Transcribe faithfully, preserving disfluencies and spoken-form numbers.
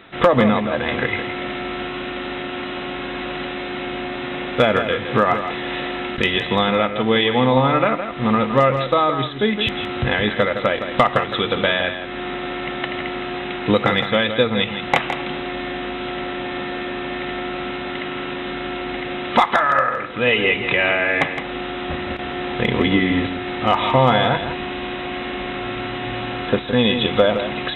Probably not that angry. Saturday, right. So you just line it up to where you want to line it up. Line it right at the start of his speech. Now he's got to say fuckers with a bad look on his face, doesn't he? Fuckers! There you go. I think we'll use a higher percentage of that